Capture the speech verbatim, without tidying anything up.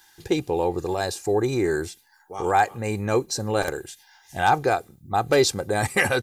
people over the last forty years wow. write me notes and letters. And I've got my basement down here.